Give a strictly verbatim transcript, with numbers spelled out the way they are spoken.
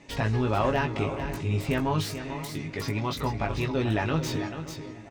esta nueva hora que iniciamos y que seguimos compartiendo en la noche.